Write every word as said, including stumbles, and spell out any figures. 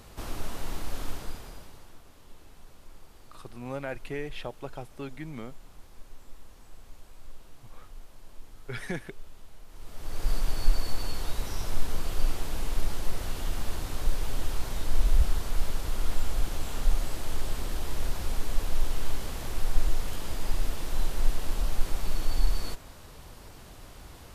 Kadınların erkeğe şaplak attığı gün mü?